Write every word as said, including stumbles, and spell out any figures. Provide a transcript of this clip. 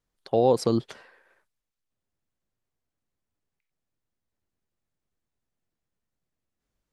تواصل.